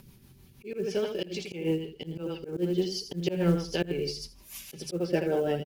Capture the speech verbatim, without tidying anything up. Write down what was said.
He was self-educated in both religious and general studies, and spoke several